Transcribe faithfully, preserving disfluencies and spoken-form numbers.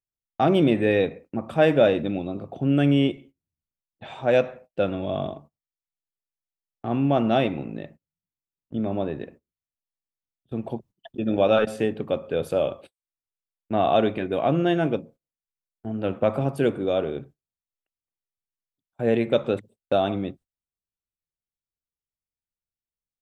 アニメで、まあ、海外でもなんかこんなに流行ったのはあんまないもんね。今までで。その国内での話題性とかってはさ、まああるけど、あんなになんか、なんだろう、爆発力がある流行り方したアニメ、